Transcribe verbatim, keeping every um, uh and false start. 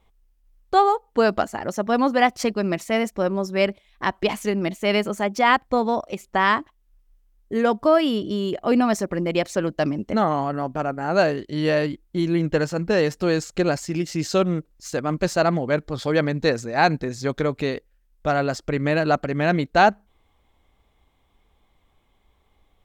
todo puede pasar. O sea, podemos ver a Checo en Mercedes, podemos ver a Piastri en Mercedes. O sea, ya todo está loco y, y hoy no me sorprendería absolutamente. No, no, para nada. Y, y, y lo interesante de esto es que la silly season se va a empezar a mover, pues obviamente desde antes. Yo creo que para las primeras, la primera mitad